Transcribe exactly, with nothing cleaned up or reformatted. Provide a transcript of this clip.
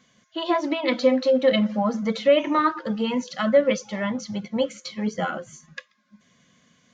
He has been attempting to enforce the trademark against other restaurants with mixed results.